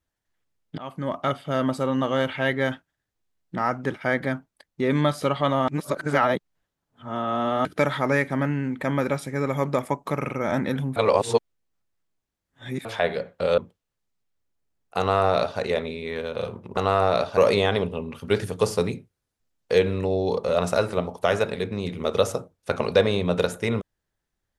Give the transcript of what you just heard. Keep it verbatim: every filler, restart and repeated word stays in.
نعرف نوقفها مثلا، نغير حاجة، نعدل حاجة. يا إما الصراحة أنا نص أجازة عليا، هقترح عليا كمان كام مدرسة كده لو هبدأ أفكر أنقلهم في. لو اصلا هيفرق. حاجه آه، انا ه- يعني آه، انا رايي يعني من من خبرتي في القصه دي، انه انا سالت لما كنت عايز انقل ابني المدرسه، فكان قدامي مدرستين